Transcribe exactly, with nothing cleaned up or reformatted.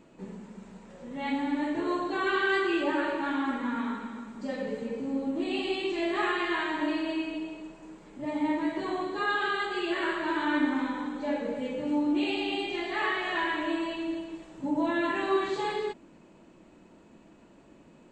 रहमतों का दिया खाना जब से तूने जलाया है, रहमतों का दिया खाना जब से तूने जलाया है, हुआ रोशन